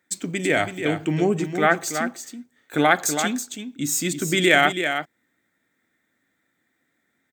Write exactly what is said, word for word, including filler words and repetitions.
cisto biliar. Então, tumor de Claxtin, Claxtin e cisto biliar.